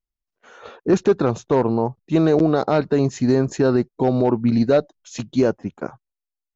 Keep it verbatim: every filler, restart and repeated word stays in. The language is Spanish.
Este trastorno tiene una alta incidencia de comorbilidad psiquiátrica.